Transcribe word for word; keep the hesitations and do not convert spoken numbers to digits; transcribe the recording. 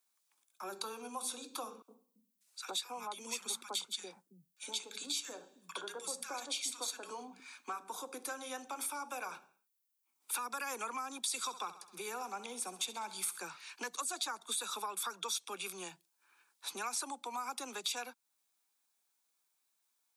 Ale to je mi moc líto. Začal mladý muž rozpačitě. Jenže klíče do depozitáře číslo sedm má pochopitelně jen pan Fábera. Fábera je normální psychopat, vyjela na něj zamčená dívka. Hned od začátku se choval fakt dost podivně. Měla jsem mu pomáhat jen večer,